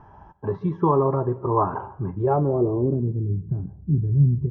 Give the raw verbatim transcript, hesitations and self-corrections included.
Preciso a la hora de probar, mediano a la hora de deleitar y demente